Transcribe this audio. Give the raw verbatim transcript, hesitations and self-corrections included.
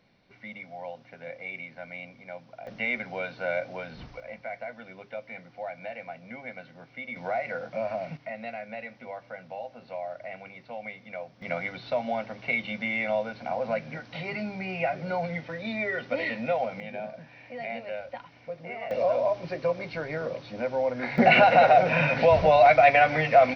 graffiti world to the eighties. I mean, you know, David was, uh, was, in fact, I really looked up to him before I met him. I knew him as a graffiti writer, uh-huh. and then I met him through our friend Balthazar, and when he told me, you know, you know, he was someone from K G B and all this, and I was like, you're kidding me, I've known you for years, but I didn't know him, you know. He like and, uh, stuff. But we yeah, so, often say, don't meet your heroes. You never want to meet your heroes. well, well, I, I mean, I'm, re I'm